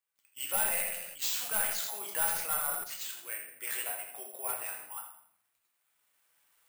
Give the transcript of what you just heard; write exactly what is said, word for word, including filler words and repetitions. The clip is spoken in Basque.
Ibarek izugarrizko idazlana utzi zuen bere laneko koadernoan.